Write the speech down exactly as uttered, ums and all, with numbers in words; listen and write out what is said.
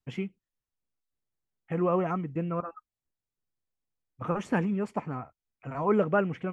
ماشي. حلو قوي يا عم، ادينا ورقه. ما كانوش سهلين يا اسطى احنا. انا هقول لك بقى المشكله